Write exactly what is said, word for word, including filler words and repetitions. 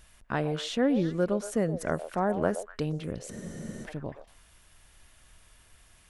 I assure you little sins are far less dangerous.